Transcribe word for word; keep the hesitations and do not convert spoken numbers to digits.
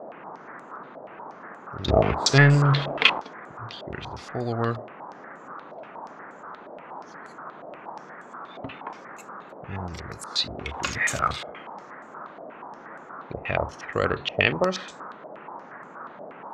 Now send. Here's the follower. And let's see what we have. We have threaded chambers.